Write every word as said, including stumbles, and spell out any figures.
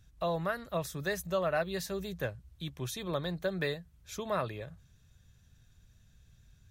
a Oman al sud-est de l'Aràbia Saudita i possiblement també Somàlia.